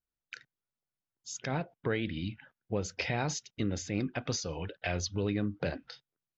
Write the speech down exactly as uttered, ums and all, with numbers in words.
Scott Brady was cast in the same episode as William Bent.